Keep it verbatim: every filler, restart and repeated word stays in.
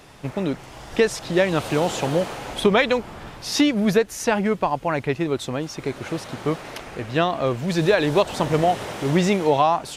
compte de qu'est-ce qui a une influence sur mon sommeil. Donc si vous êtes sérieux par rapport à la qualité de votre sommeil, c'est quelque chose qui peut eh bien, euh, vous aider à aller voir tout simplement le Wheezing Aura